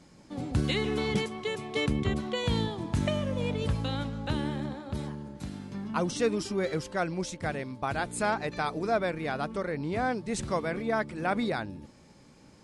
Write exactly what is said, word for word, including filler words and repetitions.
Hauze duzue euskal musikaren baratza eta udaberria datorrenian disko berriak labian.